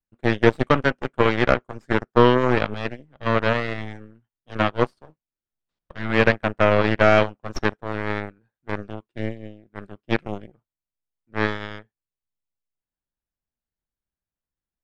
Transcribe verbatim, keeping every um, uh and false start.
Que yo estoy contento que voy a ir al concierto de Ameri ahora en, en agosto. A mí me hubiera encantado ir a un concierto del, del Duki, del Duki Rubio. De,